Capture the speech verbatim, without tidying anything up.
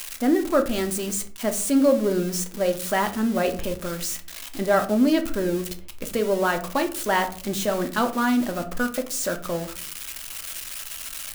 Then the poor pansies have single blooms laid flat on white papers, and are only approved if they will lie quite flat and show an outline of a perfect circle.